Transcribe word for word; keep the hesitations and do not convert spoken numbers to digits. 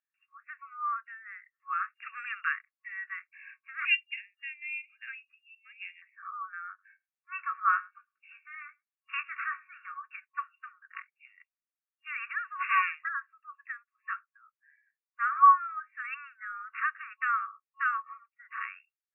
是说就是滑球面板，对对对，就是在那二一七优选的时候呢，那个滑鼠其实其实它是有点重重的感觉，对，也就是说它的速度是跟不上的。然后所以呢，它可以到到控制台